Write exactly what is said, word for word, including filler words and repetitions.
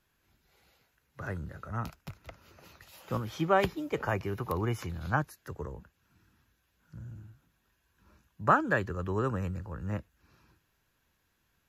バインダーかな。その非売品って書いてるとこは嬉しいのよな、つってところ。うん、バンダイとかどうでもええねん、これね。